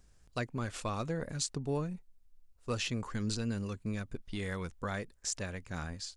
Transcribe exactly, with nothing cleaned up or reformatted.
Like my father? Asked the boy, flushing crimson and looking up at Pierre with bright, ecstatic eyes.